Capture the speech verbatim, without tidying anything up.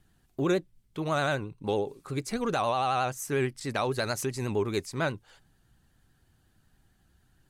오랫동안 뭐 그게 책으로 나왔을지 나오지 않았을지는 모르겠지만